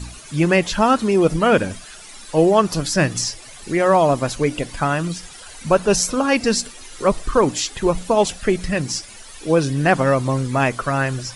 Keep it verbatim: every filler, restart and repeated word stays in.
You may charge me with murder, or want of sense. We are all of us weak at times, but the slightest approach to a false pretense was never among my crimes.